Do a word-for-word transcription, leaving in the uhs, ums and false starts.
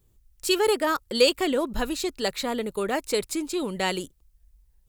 చివరగా, లేఖలో భవిష్యత్ లక్ష్యాలను కూడా చర్చించి ఉండాలి.